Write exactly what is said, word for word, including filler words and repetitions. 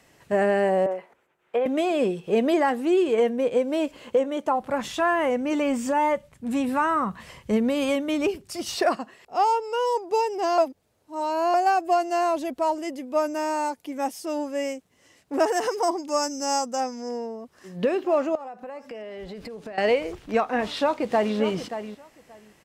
Euh, aimer, aimer la vie, aimer, aimer, aimer ton prochain, aimer les êtres vivants, aimer, aimer les petits chats. Oh mon bonheur! Oh là, bonheur, j'ai parlé du bonheur qui m'a sauvée. Voilà mon bonheur d'amour. Deux, trois jours après que j'ai été opérée, il y a un chat qui est arrivé.